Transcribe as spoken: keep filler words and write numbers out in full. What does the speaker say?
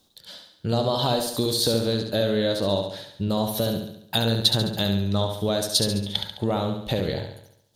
Lamar High School serves areas of northern Arlington and northwestern Grand Prairie.